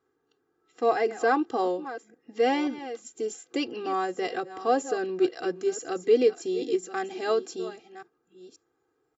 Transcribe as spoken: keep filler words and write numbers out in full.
For example, there's the stigma that a person with a disability is unhealthy.